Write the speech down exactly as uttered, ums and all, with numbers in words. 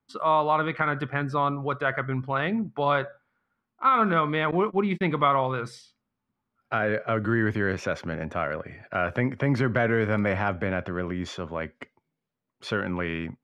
Uh, a lot of it kind of depends on what deck I've been playing, but I don't know, man. What, what do you think about all this? I agree with your assessment entirely. I uh, think things are better than they have been at the release of, like, certainly